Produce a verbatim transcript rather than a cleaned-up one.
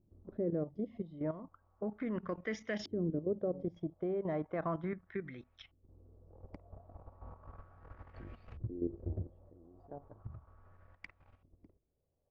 Après leur diffusion, aucune contestation de leur authenticité n'a été rendue publique.